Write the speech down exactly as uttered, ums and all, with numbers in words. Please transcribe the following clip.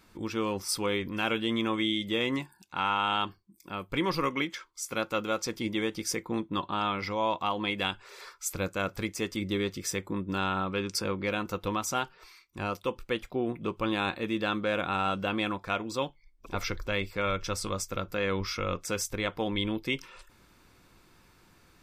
užil svoj narodeninový deň a Primož Roglič strata dvadsaťdeväť sekúnd, no a Joao Almeida strata tridsaťdeväť sekúnd na vedúceho Geranta Thomasa. Top päťku doplňa Eddie Damber a Damiano Caruso, avšak tá ich časová strata je už cez tri a pol minúty.